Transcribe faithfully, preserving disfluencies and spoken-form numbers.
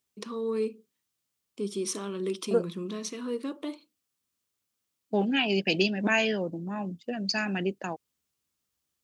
Thôi, thì chỉ sợ là lịch trình Được. của chúng ta sẽ hơi gấp đấy. bốn ngày thì phải đi máy bay rồi, đúng không? Chứ làm sao mà đi tàu.